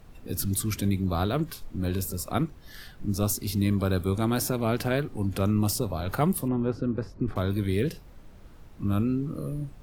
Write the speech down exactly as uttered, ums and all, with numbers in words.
zum zuständigen Wahlamt, meldest das an und sagst, ich nehme bei der Bürgermeisterwahl teil und dann machst du Wahlkampf und dann wirst du im besten Fall gewählt und dann